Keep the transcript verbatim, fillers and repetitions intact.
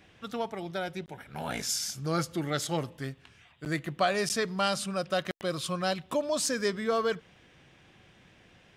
No te voy a preguntar a ti porque no es, no es tu resorte, de que parece más un ataque personal. ¿Cómo se debió haber